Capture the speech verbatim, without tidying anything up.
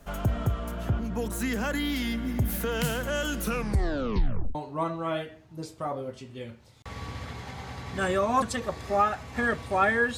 بغضی حریف التمام. Don't run right. This is probably what you do. Now you'll also take a pli pair of pliers